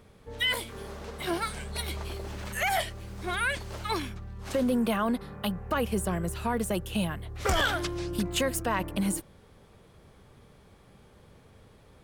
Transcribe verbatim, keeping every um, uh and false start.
Bending down, I bite his arm as hard as I can. He jerks back and his